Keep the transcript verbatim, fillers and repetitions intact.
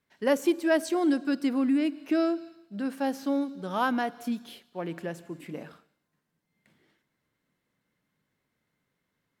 La situation ne peut évoluer que de façon dramatique pour les classes populaires.